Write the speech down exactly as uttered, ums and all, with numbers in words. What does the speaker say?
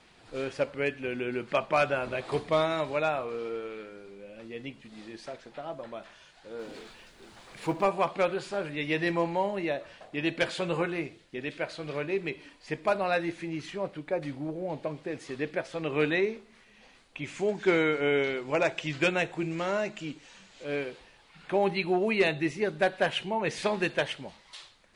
Euh, ça peut être le, le, le papa d'un, d'un copain, voilà. Euh, Yannick, tu disais ça, et cetera. Bon, bah, euh, faut pas avoir peur de ça. Il y a, il y a des moments, il y a, il y a des personnes relais. Il y a des personnes relais, mais c'est pas dans la définition, en tout cas, du gourou en tant que tel. C'est des personnes relais qui font que, euh, voilà, qui donnent un coup de main, qui, euh, quand on dit gourou, il y a un désir d'attachement, mais sans détachement.